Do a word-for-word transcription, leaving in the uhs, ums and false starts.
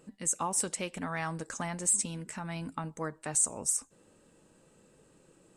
is also taken around the clandestine coming on board vessels.